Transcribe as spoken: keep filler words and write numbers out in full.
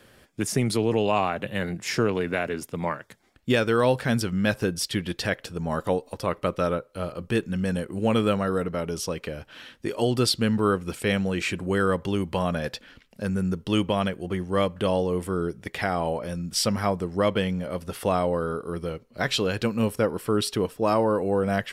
This seems a little odd, and surely that is the mark. Yeah, there are all kinds of methods to detect the mark. I'll, I'll talk about that a, a bit in a minute. One of them I read about is like a, the oldest member of the family should wear a blue bonnet, and then the blue bonnet will be rubbed all over the cow, and somehow the rubbing of the flour or the... Actually, I don't know if that refers to a flour or an actual